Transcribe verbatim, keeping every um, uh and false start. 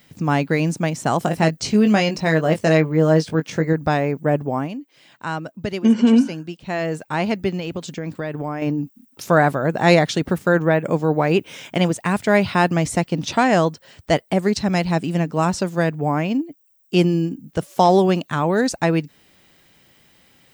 migraines myself. I've had two in my entire life that I realized were triggered by red wine. Um, but it was mm-hmm. interesting because I had been able to drink red wine forever. I actually preferred red over white. And it was after I had my second child that every time I'd have even a glass of red wine in the following hours, I would